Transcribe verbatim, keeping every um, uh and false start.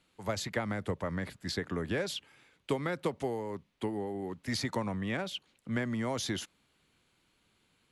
βασικά μέτωπα μέχρι τις εκλογές. Το μέτωπο το, της οικονομίας με μειώσεις